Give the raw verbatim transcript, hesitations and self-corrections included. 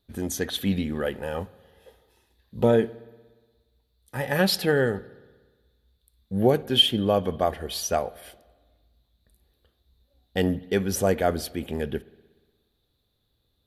within six feet of you right now. But I asked her, what does she love about herself? And it was like I was speaking a different